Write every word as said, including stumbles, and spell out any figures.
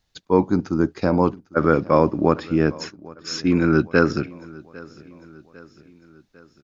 spoken to the camel driver about what he had seen in the desert.